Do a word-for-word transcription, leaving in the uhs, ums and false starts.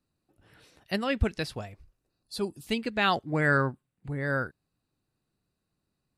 And let me put it this way. So think about where where